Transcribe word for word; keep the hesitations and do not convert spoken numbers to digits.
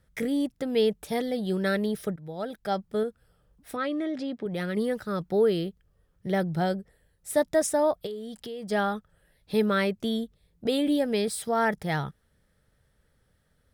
क्रीत में थियल यूनानी फुटबॉल कप फाइनल जी पुॼाणीअ खां पोइ लॻभॻ सत सौ एईके जा हिमायती ॿेड़ीअ में सुवार थिया।